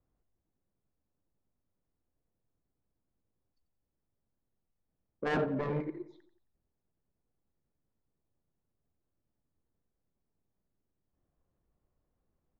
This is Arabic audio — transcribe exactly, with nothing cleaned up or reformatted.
طب بالنسبة